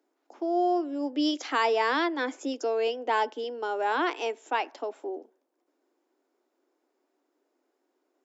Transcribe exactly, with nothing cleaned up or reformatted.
Kuih Ubi Kayu, Nasi Goreng Daging Merah and Fried Tofu